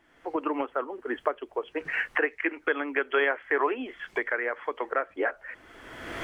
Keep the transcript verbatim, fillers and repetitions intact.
A făcut drumul ăsta lung prin spațiul cosmic, trecând pe lângă doi asteroizi pe care i-a fotografiat.